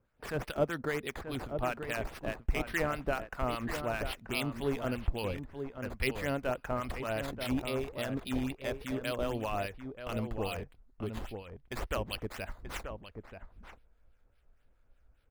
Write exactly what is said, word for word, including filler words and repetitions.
Access to other great exclusive podcasts at patreon.com slash gamefully unemployed. That's patreon.com slash G-A-M-E-F-U-L-L-Y unemployed, which is spelled like it sounds. It's spelled like it sounds.